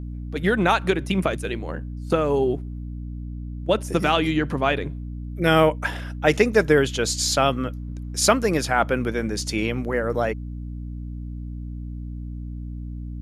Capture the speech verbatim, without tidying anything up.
but you're not good at team fights anymore. So what's the value you're providing? No, I think that there's just some something has happened within this team where like